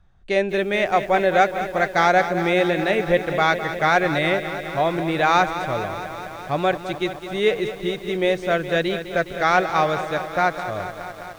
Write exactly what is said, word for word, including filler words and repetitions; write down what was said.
केंद्रमे अपन रक्त प्रकारक मेल नहि भेटबाक कारणे हम निराश छलहुँ। हमर चिकित्सीय स्थितिमे सर्जरीक तत्काल आवश्यकता छल।